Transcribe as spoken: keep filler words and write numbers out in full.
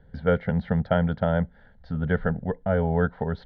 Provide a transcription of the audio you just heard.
veterans from time to time to the different Iowa workforce